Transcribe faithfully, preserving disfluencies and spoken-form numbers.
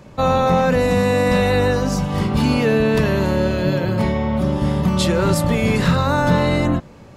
God is here, just behind.